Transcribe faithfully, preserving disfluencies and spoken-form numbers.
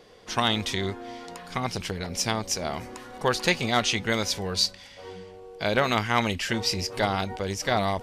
trying to concentrate on Cao Cao. Of course, taking out Shi Grimace Force, I don't know how many troops he's got, but he's got